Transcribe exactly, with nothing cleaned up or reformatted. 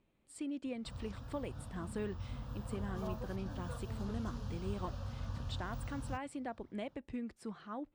seine Dienstpflicht verletzt haben soll, im Zusammenhang mit einer Entlassung von einem Mathelehrer. Für die Staatskanzlei sind aber die Nebenpunkte zu Haupt